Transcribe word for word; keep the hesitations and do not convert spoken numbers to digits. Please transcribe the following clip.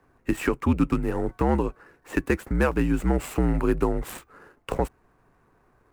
et surtout de donner à entendre ces textes merveilleusement sombres et denses, trans